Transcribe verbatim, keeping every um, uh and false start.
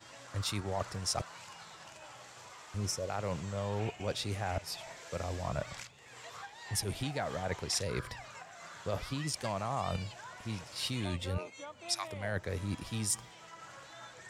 and she walked inside. He said, I don't know what she has, but I want it. And so he got radically saved. Well, he's gone on. He's huge in South America. He he's